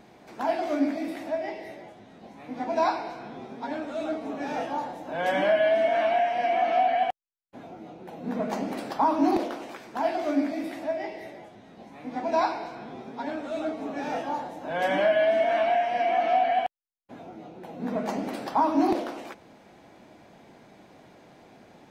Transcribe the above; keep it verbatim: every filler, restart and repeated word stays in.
来个女的，哎，你干嘛的？哎，啊，不，来个女的，哎，你干嘛的？哎，啊，不。